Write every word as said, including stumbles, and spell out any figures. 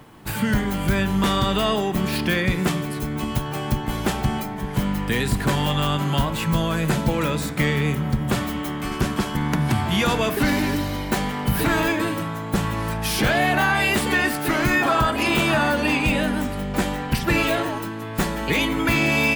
Gefühl, wenn man da oben steht, das kann an manchmal alles gehen. Ja, aber viel, viel schöner ist das Gefühl, wenn ich ein Lied spiel in mir.